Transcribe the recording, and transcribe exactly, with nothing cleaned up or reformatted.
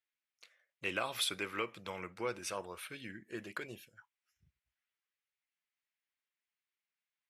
Les larves se développent dans le bois des arbres feuillus et des conifères.